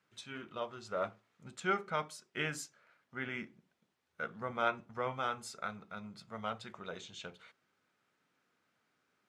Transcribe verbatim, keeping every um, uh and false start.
two lovers there. The Two of Cups is really uh, roman romance and, and romantic relationships.